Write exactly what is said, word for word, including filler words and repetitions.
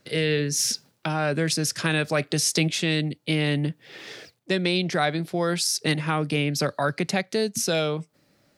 is uh, there's this kind of like distinction in the main driving force and how games are architected. So